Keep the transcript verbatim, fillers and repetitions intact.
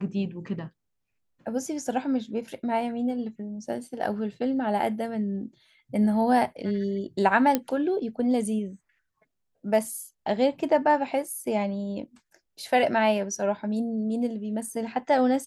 جديد وكده. بصي بصراحة مش بيفرق معايا مين اللي في المسلسل أو في الفيلم، على قد من إن هو ال- العمل كله يكون لذيذ. بس غير كده بقى بحس يعني مش فارق معايا بصراحة مين مين اللي بيمثل، حتى لو ناس